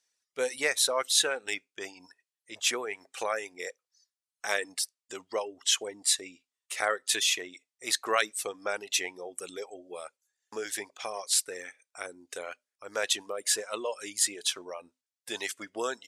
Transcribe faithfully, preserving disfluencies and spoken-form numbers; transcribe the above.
But yes, I've certainly been enjoying playing it, and the Roll twenty character sheet is great for managing all the little uh, moving parts there, and uh, I imagine makes it a lot easier to run than if we weren't